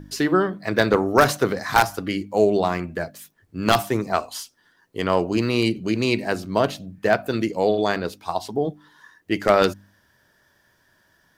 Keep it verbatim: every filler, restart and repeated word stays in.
receiver, and then the rest of it has to be O-line depth, nothing else. You know, we need we need as much depth in the O-line as possible, because